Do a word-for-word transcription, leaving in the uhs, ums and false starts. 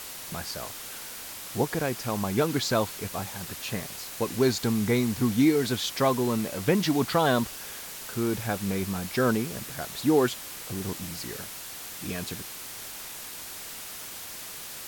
myself. What could I tell my younger self if I had the chance? What wisdom gained through years of struggle and eventual triumph could have made my journey, and perhaps yours, a little easier? The answer to